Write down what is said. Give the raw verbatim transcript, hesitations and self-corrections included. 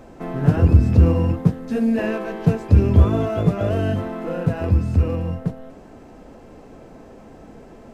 I was told to never trust a woman, but I was so